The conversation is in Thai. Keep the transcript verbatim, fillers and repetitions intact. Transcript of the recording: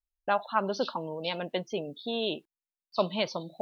แล้วความรู้สึกของหนูเนี่ยมันเป็นสิ่งที่สมเหตุสมผ